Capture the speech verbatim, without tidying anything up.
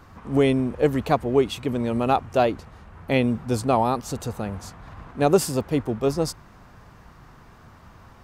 when every couple of weeks you're giving them an update and there's no answer to things. Now this is a people business.